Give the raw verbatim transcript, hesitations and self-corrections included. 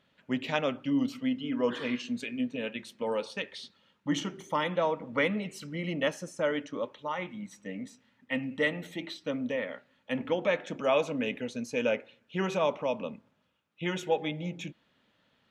We cannot do three D rotations in Internet Explorer six. We should find out when it's really necessary to apply these things and then fix them there. And go back to browser makers and say, like, here's our problem. Here's what we need to do.